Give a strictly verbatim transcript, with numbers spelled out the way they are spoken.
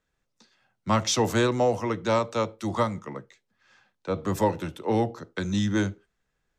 Maak zoveel mogelijk data toegankelijk. Dat bevordert ook een nieuwe